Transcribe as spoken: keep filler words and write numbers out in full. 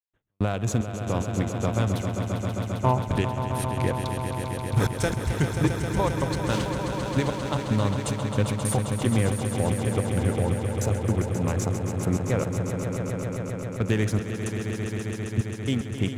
Lärde sig nästan smitta vem som ja, det sen det var också men det var att man jag tyckte folk är mer vanligt med hur folk så här stora nice fungerar. För det är liksom ingenting